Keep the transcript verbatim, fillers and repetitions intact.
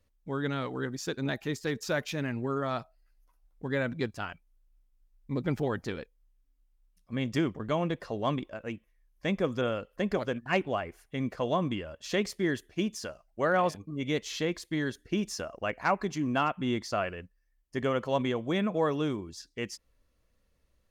We're gonna we're gonna be sitting in that K-State section, and we're uh we're gonna have a good time. I'm looking forward to it. I mean, dude, we're going to Columbia. Like, think of the think of the nightlife in Columbia. Shakespeare's Pizza. Where else can you get Shakespeare's Pizza? Like, how could you not be excited to go to Columbia, win or lose? It's